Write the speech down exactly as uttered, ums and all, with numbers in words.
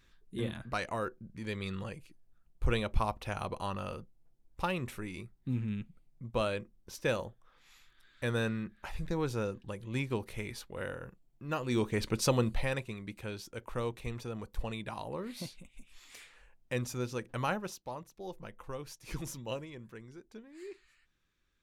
Yeah. And by art, they mean like putting a pop tab on a pine tree, mm-hmm. but still. And then I think there was a like legal case where, not legal case, but someone panicking because a crow came to them with twenty dollars. And so there's like, am I responsible if my crow steals money and brings it to me?